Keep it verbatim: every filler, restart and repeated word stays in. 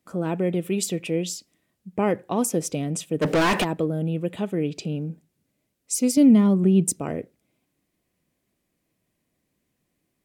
collaborative researchers, BART also stands for the Black Abalone Recovery Team. Susan now leads BART.